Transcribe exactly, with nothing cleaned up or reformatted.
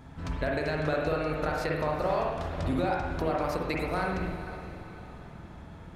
Dan dengan bantuan traction control juga keluar masuk tikungan